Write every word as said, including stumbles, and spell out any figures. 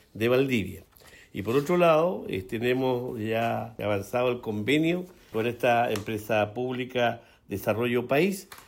de Valdivia. Y por otro lado, eh, tenemos ya avanzado el convenio con esta empresa pública Desarrollo País,